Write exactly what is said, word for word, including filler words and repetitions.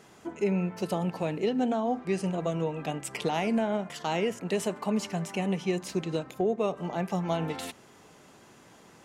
im Posaunenchor in Ilmenau. Wir sind aber nur ein ganz kleiner Kreis und deshalb komme ich ganz gerne hier zu dieser Probe, um einfach mal mit